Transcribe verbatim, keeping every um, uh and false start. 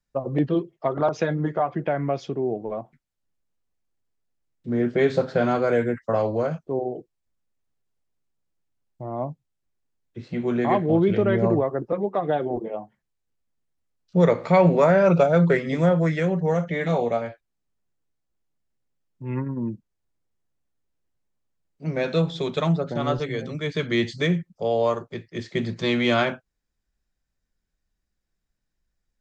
तो अभी तो अगला सेम भी काफी टाइम बाद शुरू होगा। मेरे पे सक्सेना का रैकेट पड़ा हुआ है, तो हाँ इसी को हाँ, लेके वो पहुंच भी तो लेंगे। रैकेट और हुआ करता है, वो कहाँ गायब हो गया? वो रखा हुआ है यार, गायब कहीं नहीं हुआ है। वो ये वो थोड़ा टेढ़ा हो रहा है। हम्म। मैं तो सोच रहा हूँ सही सक्सेना है, से कह सही है। दूं कि इसे बेच दे, और इ- इसके जितने भी आए